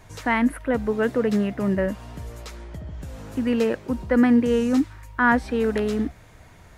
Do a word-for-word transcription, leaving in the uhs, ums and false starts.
Fans ക്ലബ്ബുകൾ തുടങ്ങിയിട്ടുണ്ട്. ഇതിലെ ഉത്തമൻ്റെയും ആശയുടെയും